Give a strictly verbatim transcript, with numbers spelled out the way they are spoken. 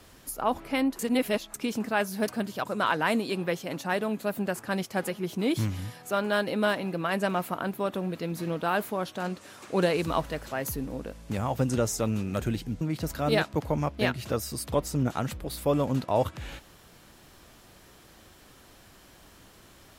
auch kennt, Sinne des Kirchenkreises hört, könnte ich auch immer alleine irgendwelche Entscheidungen treffen. Das kann ich tatsächlich nicht, mhm. sondern immer in gemeinsamer Verantwortung mit dem Synodalvorstand oder eben auch der Kreissynode. Ja, auch wenn Sie das dann natürlich, wie ich das gerade ja. mitbekommen habe, denke ja. ich, das ist trotzdem eine anspruchsvolle und auch